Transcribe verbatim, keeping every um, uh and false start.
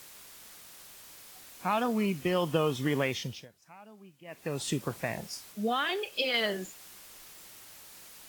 How do we build those relationships? How do we get those super fans? One is